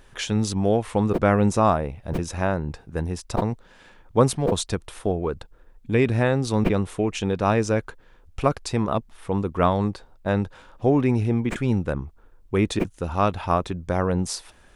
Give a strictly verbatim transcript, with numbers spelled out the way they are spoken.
actions more from the Baron's eye and his hand than his tongue, once more stepped forward, laid hands on the unfortunate Isaac, plucked him up from the ground, and, holding him between them, waited the hard-hearted Baron's